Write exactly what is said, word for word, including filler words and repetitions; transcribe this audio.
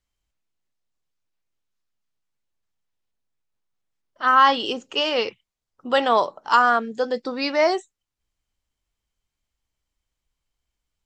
Ay, es que, bueno, am, donde tú vives,